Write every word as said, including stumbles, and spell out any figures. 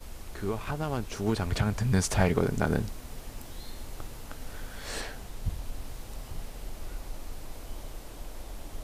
그거 하나만 주구장창 듣는 스타일이거든 나는.